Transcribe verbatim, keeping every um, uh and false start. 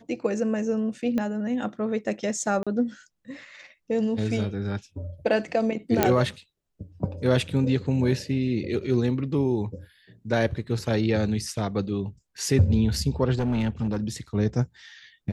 de coisa, mas eu não fiz nada, né? Aproveitar que é sábado, eu não fiz Exato, exato. praticamente Eu eu nada. acho que, eu acho que um dia como esse, eu, eu lembro do, da época que eu saía no sábado cedinho, cinco horas da manhã para andar de bicicleta.